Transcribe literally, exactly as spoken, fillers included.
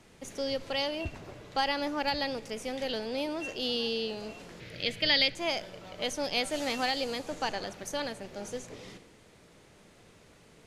Estudio previo para mejorar la nutrición de los mismos, y es que la leche es, un, es el mejor alimento para las personas, entonces